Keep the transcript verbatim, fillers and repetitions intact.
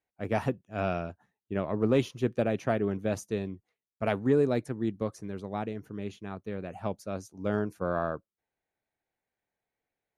I got, uh, you know, a relationship that I try to invest in, but I really like to read books, and there's a lot of information out there that helps us learn for our